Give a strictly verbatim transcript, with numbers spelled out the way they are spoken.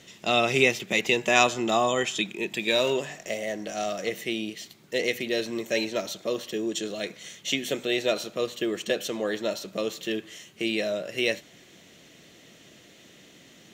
Uh, he has to pay ten thousand dollars to to go, and uh, if he if he does anything he's not supposed to, which is like shoot something he's not supposed to or step somewhere he's not supposed to, he uh, he has.